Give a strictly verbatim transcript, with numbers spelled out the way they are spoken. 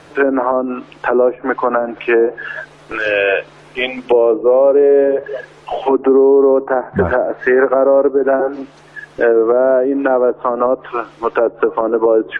پنهان تلاش میکنن که این بازار خودرو رو تحت تأثیر قرار بدن و این نوسانات متاسفانه باعث